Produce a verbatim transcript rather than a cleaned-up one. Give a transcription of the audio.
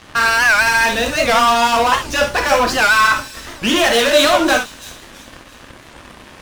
あーヌヌが終わっちゃったかもしれない。リアレベルよんだ。